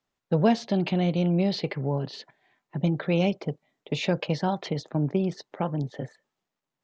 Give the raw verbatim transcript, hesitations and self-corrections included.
The Western Canadian Music Awards have been created to showcase artists from these provinces.